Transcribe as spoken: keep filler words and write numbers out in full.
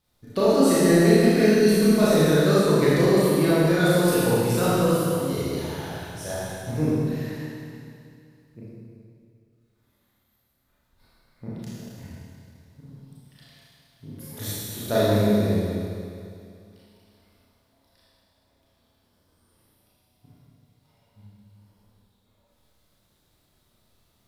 Todos se tendrían que pedir disculpas entre todos porque todos subían velas, todos se bautizaban, todos, oye, ya, o sea, pues totalmente.